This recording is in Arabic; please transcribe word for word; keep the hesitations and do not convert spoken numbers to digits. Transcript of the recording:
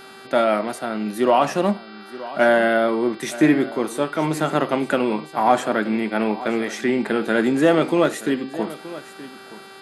انت مثلا زيرو عشرة، آه وبتشتري بالكورس. كان مثلا آخر رقمين كانوا عشرة جنيه، كانوا كانوا عشرين، كانوا تلاتين، زي ما يكون هتشتري بالكورس.